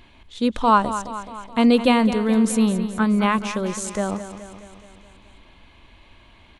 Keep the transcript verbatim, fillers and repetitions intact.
She paused, and again the room seemed unnaturally still.